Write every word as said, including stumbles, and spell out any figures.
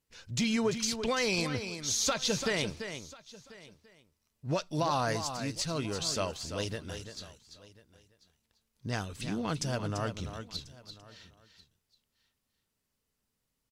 Do you explain such a thing? What lies do you tell yourself late at night? Now, if you want to have an argument,